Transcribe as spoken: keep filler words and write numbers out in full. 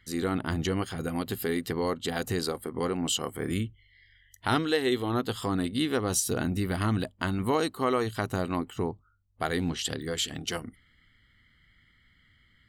از ایران انجام خدمات فریت بار جهت اضافه بار مسافری، حمل حیوانات خانگی و بسته‌بندی و حمل انواع کالای خطرناک رو برای مشتریاش انجام میده.